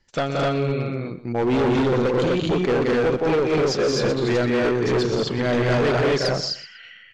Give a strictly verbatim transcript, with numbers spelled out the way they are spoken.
Están movidos por aquí porque el reporte se estudian de esas unidades becas